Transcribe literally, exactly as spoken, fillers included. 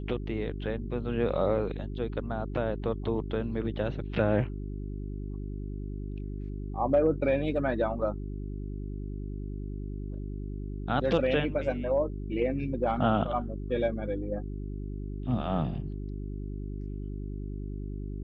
Best होती है। Train पे तुझे एंजॉय करना आता है तो तू ट्रेन में भी जा सकता है। हाँ भाई, वो ट्रेन ही का मैं जाऊंगा। हाँ मुझे तो ट्रेन ही ट्रेन पसंद है, में। वो प्लेन में जाना थोड़ा हाँ। मुश्किल है मेरे लिए। हाँ।